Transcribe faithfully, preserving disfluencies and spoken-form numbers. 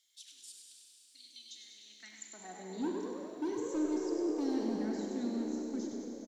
Good evening, Jeremy. Thanks for having me. Yes, so we saw the industrials pushed